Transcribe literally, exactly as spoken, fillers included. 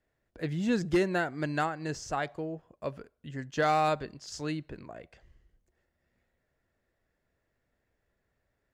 if you just get in that monotonous cycle of your job and sleep and like